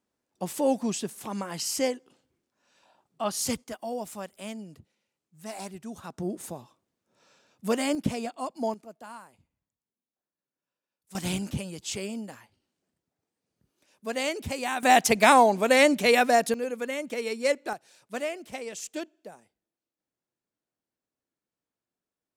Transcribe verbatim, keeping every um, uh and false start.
og fokuset fra mig selv, og sætte det over for et andet. Hvad er det, du har brug for? Hvordan kan jeg opmuntre dig? Hvordan kan jeg tjene dig? Hvordan kan jeg være til gavn? Hvordan kan jeg være til nytte? Hvordan kan jeg hjælpe dig? Hvordan kan jeg støtte dig?